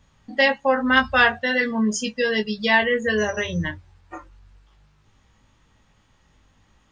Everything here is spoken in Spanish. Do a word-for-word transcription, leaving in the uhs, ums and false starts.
Forma parte del municipio de Villares de la Reina.